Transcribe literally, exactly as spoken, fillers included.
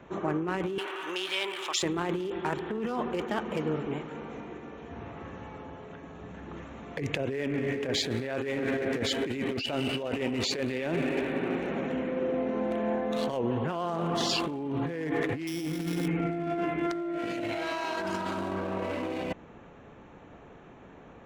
Juan Mari, Miren, Jose Mari, Arturo eta Edurne. Aitaren eta Semearen eta Espiritu Santuaren izenean, Jauna zurekin.